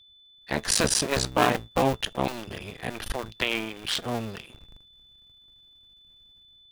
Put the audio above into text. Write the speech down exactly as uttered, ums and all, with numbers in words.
Access is by boat only and for day use only.